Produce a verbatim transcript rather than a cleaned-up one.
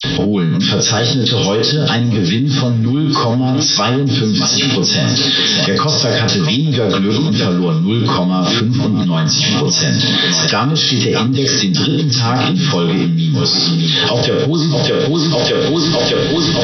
Polen verzeichnete heute einen Gewinn von null Komma zweiundfünfzig Prozent. Der Kosdaq hatte weniger Glück und verlor null Komma fünfundneunzig Prozent. Damit steht der Index den dritten Tag in Folge im Minus. Auf der Posi, auf der Posi, auf der Posi, auf der Posi,